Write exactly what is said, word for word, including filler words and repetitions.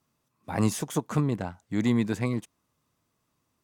많이 쑥쑥 큽니다. 유림이도 생일